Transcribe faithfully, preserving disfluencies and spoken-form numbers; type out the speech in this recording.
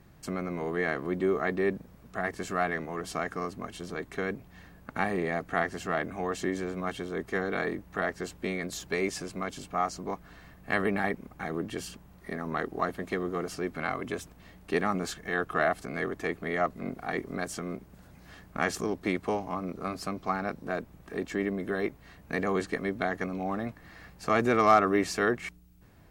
Some in the movie, I, we do. I did practice riding a motorcycle as much as I could. I uh, practiced riding horses as much as I could. I practiced being in space as much as possible. Every night, I would just, you know, my wife and kid would go to sleep, and I would just get on this aircraft, and they would take me up. And I met some nice little people on, on some planet that they treated me great. They'd always get me back in the morning. So I did a lot of research.